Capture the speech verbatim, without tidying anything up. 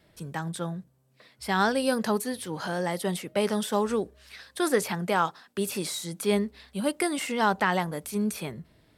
当中。想要利用投资组合来赚取被动收入，作者强调，比起时间，你会更需要大量的金钱。